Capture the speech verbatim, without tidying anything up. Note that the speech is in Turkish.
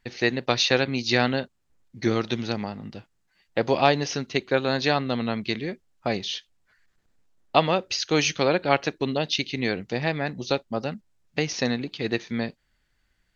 hedeflerini başaramayacağını gördüm zamanında. E bu aynısının tekrarlanacağı anlamına mı geliyor? Hayır. Ama psikolojik olarak artık bundan çekiniyorum ve hemen uzatmadan beş senelik hedefime